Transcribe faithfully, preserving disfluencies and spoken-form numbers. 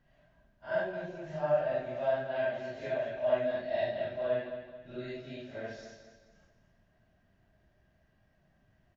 I'm looking for a Department of Ministry of Employment and Employability first.